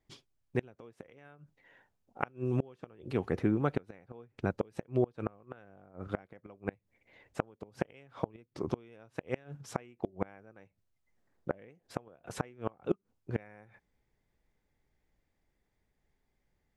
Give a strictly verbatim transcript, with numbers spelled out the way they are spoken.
Nên là tôi sẽ ăn mua cho nó những kiểu cái thứ mà kiểu rẻ thôi, là tôi sẽ mua cho nó là gà kẹp lồng này, xong rồi tôi sẽ hầu như tụi tôi sẽ xay củ gà ra này, đấy xong rồi xay vào ức gà.